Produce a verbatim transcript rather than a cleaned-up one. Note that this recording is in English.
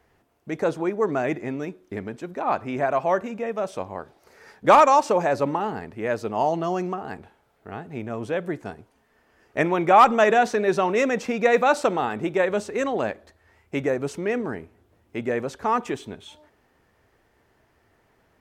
because we were made in the image of God. He had a heart, He gave us a heart. God also has a mind. He has an all-knowing mind, right? He knows everything. And when God made us in His own image, He gave us a mind. He gave us intellect. He gave us memory. He gave us consciousness.